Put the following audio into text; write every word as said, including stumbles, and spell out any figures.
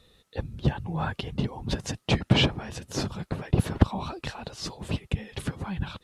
Im Januar gehen die Umsätze typischerweise zurück, weil die Verbraucher gerade so viel Geld für Weihnachten